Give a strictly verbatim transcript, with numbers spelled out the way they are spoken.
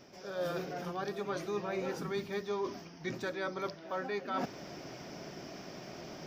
हमारे जो मजदूर भाई हैं, श्रमिक हैं, जो दिनचर्या मतलब पर डे काम